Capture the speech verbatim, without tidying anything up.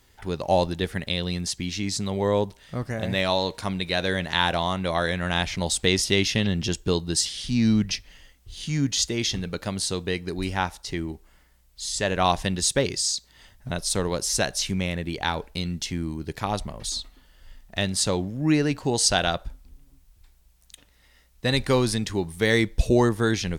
with all the different alien species in the world. Okay. And they all come together and add on to our International Space Station and just build this huge, huge station that becomes so big that we have to set it off into space. And that's sort of what sets humanity out into the cosmos. And so really cool setup. Then it goes into a very poor version of